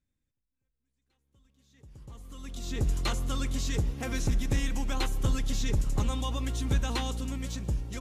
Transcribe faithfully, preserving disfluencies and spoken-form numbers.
Hastalık işi, hastalık işi, heves ilgi değil bu bir hastalık işi. Anam babam için ve de hatunum için.